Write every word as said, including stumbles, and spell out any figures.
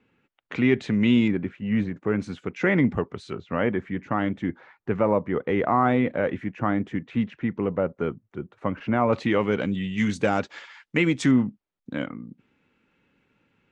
clear to me that if you use it, for instance, for training purposes, right? If you're trying to develop your A I, uh, if you're trying to teach people about the, the functionality of it, and you use that maybe to um,